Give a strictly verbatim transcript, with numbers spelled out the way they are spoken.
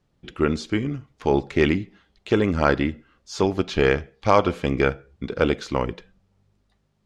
Grinspoon, Paul Kelly, Killing Heidi, Silverchair, Powderfinger, and Alex Lloyd.